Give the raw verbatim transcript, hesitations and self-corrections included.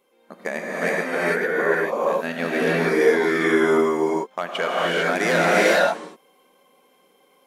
Okay, make it big and then you'll be able to punch up on the audio.